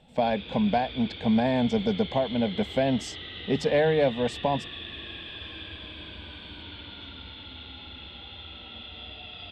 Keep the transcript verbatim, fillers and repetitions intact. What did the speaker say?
Combatant commands of the Department of Defense. Its area of responsibility